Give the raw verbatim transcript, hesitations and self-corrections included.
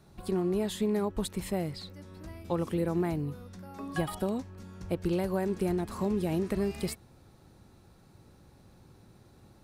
Η κοινωνία σου είναι όπως τη θες, ολοκληρωμένη. Γι' αυτό επιλέγω εμ τι εν at Home για ίντερνετ και